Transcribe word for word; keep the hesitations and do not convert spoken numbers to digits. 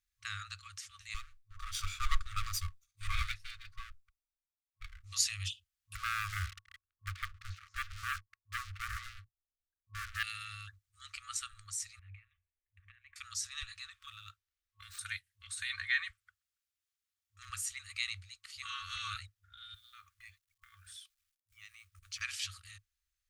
انت عندك وقت فاضي اشرحها لك نلعبها سوا؟ ايه رايك؟ بص يا باشا، آه، ممكن مثلا ممثلين اجانب. انت ليك في الممثلين الاجانب ولا لا؟ مصري مصريين اجانب. ممثلين اجانب ليك فيهم اه ولا اه لا، يعني خالص. يعني مش عارف شخ...